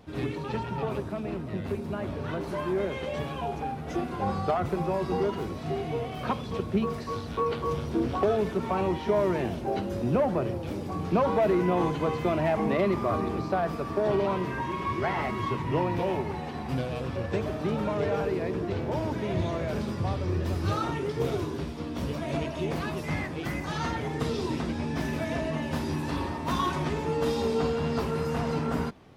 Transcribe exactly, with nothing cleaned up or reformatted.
which is just before the coming of complete night that blesses the earth, darkens all the rivers, cups the peaks, holds the final shore in. Nobody, nobody knows what's going to happen to anybody besides the forlorn rags of growing old. Think of Dean Moriarty, I even think of old Dean Moriarty, the father we never met.